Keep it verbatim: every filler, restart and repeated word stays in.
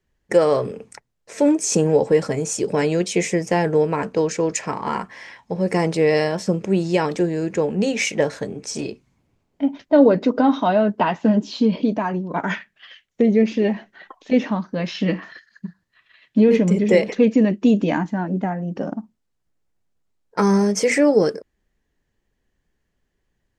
个风情我会很喜欢，尤其是在罗马斗兽场啊，我会感觉很不一样，就有一种历史的痕迹。哎，但我就刚好要打算去意大利玩儿，所以就是非常合适。你有对什么就是对对，推荐的地点啊？像意大利的，啊、其实我